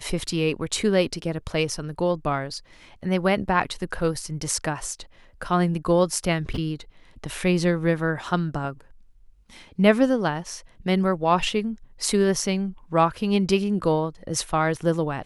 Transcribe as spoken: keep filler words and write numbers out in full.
fifty-eight were too late to get a place on the gold bars, and they went back to the coast in disgust, calling the gold stampede the Fraser River humbug. Nevertheless, men were washing, sluicing, rocking, and digging gold as far as Lillooet.